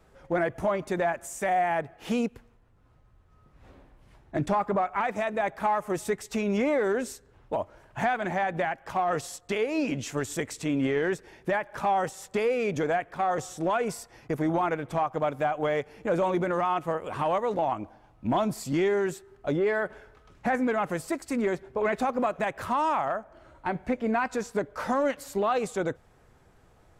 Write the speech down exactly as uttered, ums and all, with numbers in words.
when I point to that sad heap and talk about, I've had that car for sixteen years. Well, I haven't had that car stage for sixteen years. That car stage, or that car slice, if we wanted to talk about it that way, you know, it's only been around for however long, months, years, a year. Hasn't been around for sixteen years, but when I talk about that car, I'm picking not just the current slice or the